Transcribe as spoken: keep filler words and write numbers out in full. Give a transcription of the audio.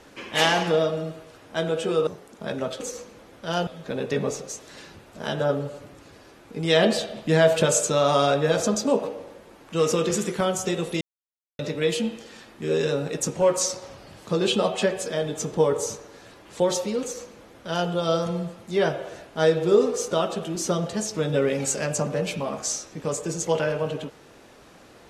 And um, I'm not sure, I'm not sure, I'm gonna demo this. And um, in the end, you have just, uh, you have some smoke. So this is the current state of the integration. You, uh, it supports collision objects and it supports force fields. And um, yeah, I will start to do some test renderings and some benchmarks, because this is what I want to do.